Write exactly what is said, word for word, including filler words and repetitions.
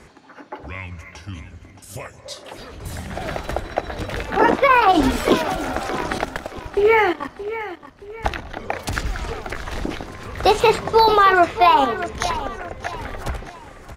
Round two, fight. Yeah, yeah, yeah. This is for my revenge.